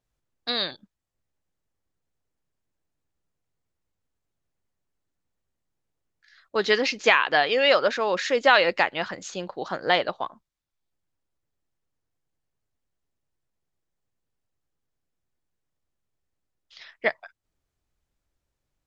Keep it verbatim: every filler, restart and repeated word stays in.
嗯，我觉得是假的，因为有的时候我睡觉也感觉很辛苦、很累的慌。然